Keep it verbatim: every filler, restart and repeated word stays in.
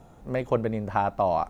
ไม่ควรเป็นนินทาต่อ